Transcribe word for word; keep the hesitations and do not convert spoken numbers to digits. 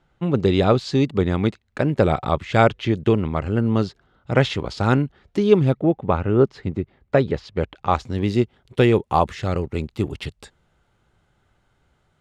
پمبھ دٔریاو سۭتۍ بنیمٕتۍ کنتلا آبشار چھِ دۄن مرحلن منٛز رشہٕ وسان تہٕ یِم ہٮ۪کوکھ وَہرٲژ ہٕنٛدِ طیَس پٮ۪ٹھ آسنہٕ وِزِ دۄیو آبشارو رٔنٛگۍ تہِ وٕچھِتھ۔